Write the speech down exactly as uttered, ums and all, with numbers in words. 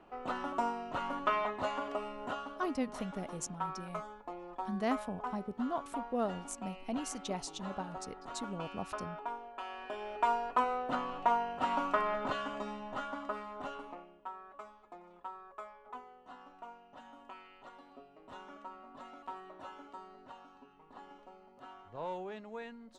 I don't think there is, my dear, and therefore I would not for worlds make any suggestion about it to Lord Lufton. Though in winter